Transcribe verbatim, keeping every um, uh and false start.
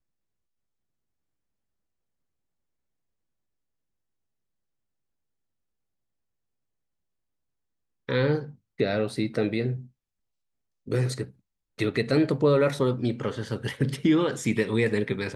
Ah, claro, sí, también. Bueno, es que, digo, que tanto puedo hablar sobre mi proceso creativo si te voy a tener que pensar